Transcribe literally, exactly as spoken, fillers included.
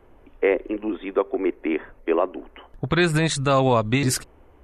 é induzido a cometer pelo adulto. O presidente da O A B diz que